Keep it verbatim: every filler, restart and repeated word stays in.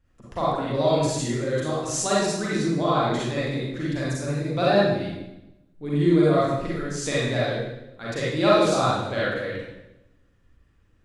The property belongs to you, there is not the slightest reason why we should make any pretense of anything but envy. When you and Arthur Pickering stand together, I take the other side of the barricade.